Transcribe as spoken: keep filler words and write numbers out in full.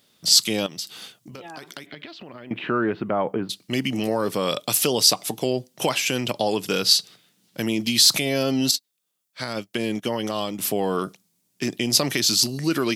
scams. But yeah. I, I guess what I'm curious about is maybe more of a, a philosophical question to all of this. I mean, these scams have been going on for, in, in some cases, literally